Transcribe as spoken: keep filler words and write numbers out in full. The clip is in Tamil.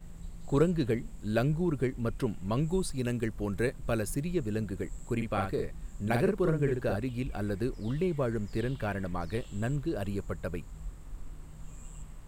குரங்குகள், லங்கூர்கள் மற்றும் மங்கூஸ் இனங்கள் போன்ற பல சிறிய விலங்குகள் குறிப்பாக நகர்ப்புறங்களுக்கு அருகில் அல்லது உள்ளே வாழும் திறன் காரணமாக நன்கு அறியப்பட்டவை.